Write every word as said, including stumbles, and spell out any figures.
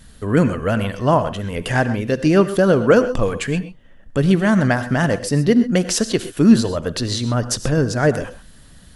A rumor running at large in the academy that the old fellow wrote poetry, but he ran the mathematics and didn't make such a foozle of it as you might suppose either.